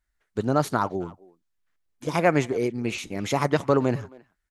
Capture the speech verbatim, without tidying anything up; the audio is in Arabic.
بان انا اصنع جون. دي حاجه مش ب... مش يعني مش اي حد ياخد باله منها.